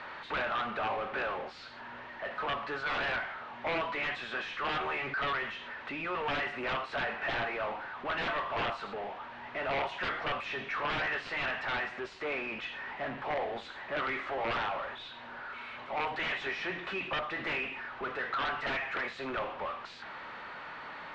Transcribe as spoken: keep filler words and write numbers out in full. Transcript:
spread on dollar bills. At Club Desire, all dancers are strongly encouraged to utilize the outside patio whenever possible, and all strip clubs should try to sanitize the stage and poles every four hours. All dancers should keep up to date with their contact tracing notebooks.